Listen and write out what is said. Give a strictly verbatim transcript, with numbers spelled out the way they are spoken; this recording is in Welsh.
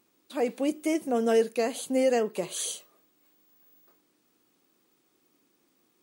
Rhoi bwydydd mewn oergell neu rewgell.